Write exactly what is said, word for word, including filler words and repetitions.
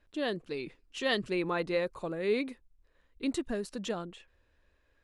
Gently, gently, my dear colleague, interposed the judge.